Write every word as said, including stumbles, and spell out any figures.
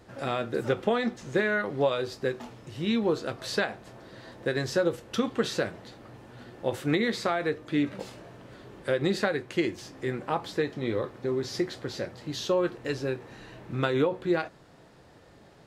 Uh, the, the point there was that he was upset that instead of two percent of nearsighted people, uh, nearsighted kids in upstate New York, there was six percent. He saw it as a myopia.